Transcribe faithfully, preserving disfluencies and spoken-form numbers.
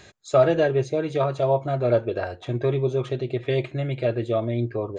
ساره در بسیاری جاها جواب ندارد بدهد، چون طوری بزرگ شده که فکر نمی‌کرده جامعه اینطور